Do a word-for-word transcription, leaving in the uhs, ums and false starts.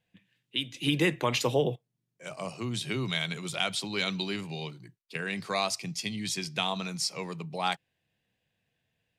he he did punch the hole. A who's who, man. It was absolutely unbelievable. Karrion Kross continues his dominance over the Black